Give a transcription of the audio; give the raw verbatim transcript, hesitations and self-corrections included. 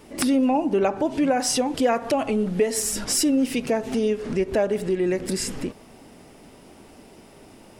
de la population qui attend une baisse significative des tarifs de l'électricité.